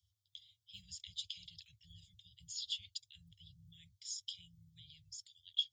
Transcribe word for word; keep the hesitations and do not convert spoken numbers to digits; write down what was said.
He was educated at the Liverpool Institute and the Manx King William's College.